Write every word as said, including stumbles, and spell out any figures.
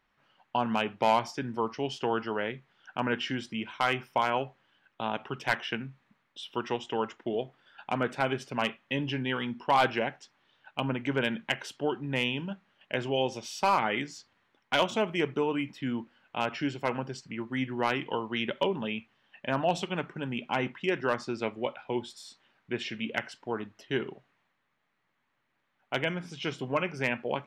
On my Boston virtual storage array, I'm going to choose the high file uh, protection virtual storage pool. I'm going to tie this to my engineering project. I'm going to give it an export name as well as a size. I also have the ability to uh, choose if I want this to be read-write or read-only, and I'm also going to put in the I P addresses of what hosts this should be exported to. Again, this is just one example. I